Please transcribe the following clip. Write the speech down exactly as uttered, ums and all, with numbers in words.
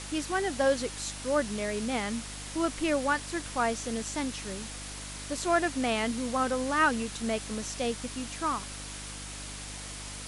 He's one of those extraordinary men who appear once or twice in a century, the sort of man who won't allow you to make a mistake if you try.